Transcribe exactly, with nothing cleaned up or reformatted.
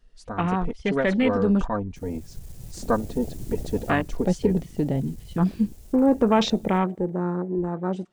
Stanza а, все остальные, ты думаешь... Stunted, bittered, and twisted. Спасибо, до свидания. Все. Ну, это ваша правда, да. да ваш